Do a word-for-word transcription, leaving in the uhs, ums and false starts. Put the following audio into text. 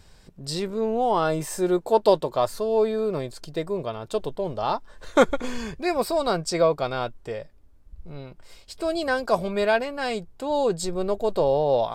自分を愛することとかそういうのに尽きていくんかな。ちょっと飛んだでもそうなん違うかなって、うん、人になんか褒められないと自分のことを